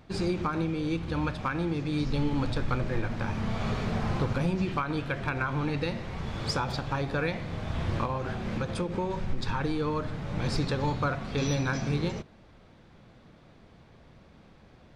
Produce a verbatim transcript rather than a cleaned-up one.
यही पानी में एक चम्मच पानी में भी डेंगू मच्छर पनपने लगता है। तो कहीं भी पानी इकट्ठा ना होने दें, साफ़ सफाई करें और बच्चों को झाड़ी और ऐसी जगहों पर खेलने ना भेजें।